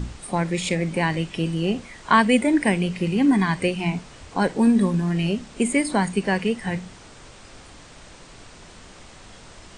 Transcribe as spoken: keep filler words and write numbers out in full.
Oxford विश्वविद्यालय के लिए आवेदन करने के लिए मनाते हैं और उन दोनों ने इसे स्वास्तिका के घर